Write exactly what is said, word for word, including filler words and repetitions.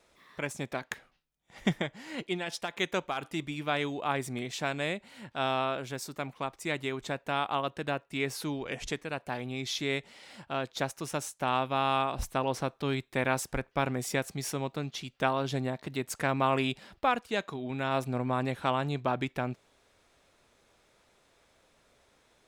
Presne tak. Ináč takéto party bývajú aj zmiešané, uh, že sú tam chlapci a dievčatá, ale teda tie sú ešte teda tajnejšie. Uh, často sa stáva, stalo sa to i teraz, pred pár mesiacmi som o tom čítal, že nejaké decká mali party ako u nás, normálne chalani, baby tam